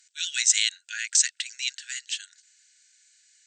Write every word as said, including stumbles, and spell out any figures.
We always end by accepting the intervention.